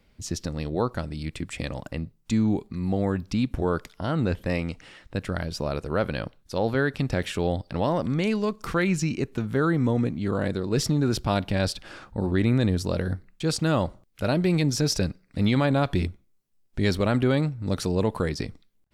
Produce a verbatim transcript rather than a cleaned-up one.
consistently work on the YouTube channel and do more deep work on the thing that drives a lot of the revenue. It's all very contextual. And while it may look crazy at the very moment you're either listening to this podcast or reading the newsletter, just know that I'm being consistent and you might not be, because what I'm doing looks a little crazy.